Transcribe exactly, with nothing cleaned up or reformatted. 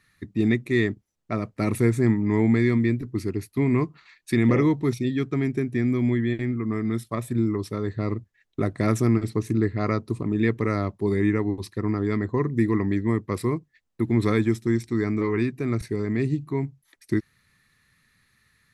que tiene que adaptarse a ese nuevo medio ambiente, pues eres tú, ¿no? Sin embargo, pues sí, yo también te entiendo muy bien, lo- no, no es fácil, o sea, dejar la casa, no es fácil dejar a tu familia para poder ir a buscar una vida mejor. Digo, lo mismo me pasó. Tú como sabes, yo estoy estudiando ahorita en la Ciudad de México. Estoy